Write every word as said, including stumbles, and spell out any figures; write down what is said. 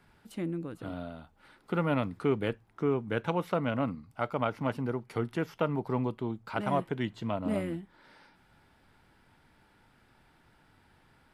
재는 거죠. 아, 그러면은 그, 메, 그 메타버스 하면은 아까 말씀하신 대로 결제 수단 뭐 그런 것도 가상화폐도 네. 있지만은 네.